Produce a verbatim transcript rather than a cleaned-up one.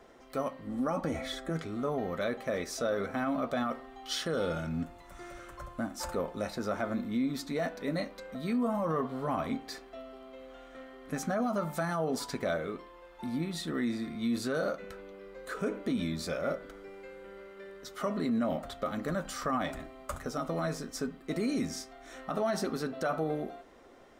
got rubbish. Good lord. Okay, so how about churn? That's got letters I haven't used yet in it. You are a right. There's no other vowels to go. User, usurp. Could be usurp. It's probably not, but I'm going to try it because otherwise it's a. It is. Otherwise it was a double